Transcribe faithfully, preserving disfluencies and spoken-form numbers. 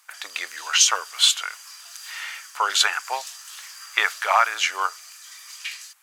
to give your service to. For example, if God is your